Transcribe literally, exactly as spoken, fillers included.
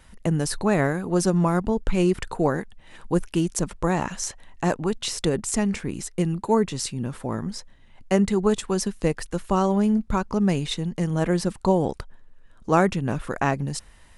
In the square was a marble-paved court with gates of brass, at which stood sentries in gorgeous uniforms, and to which was affixed the following proclamation in letters of gold, large enough for Agnes.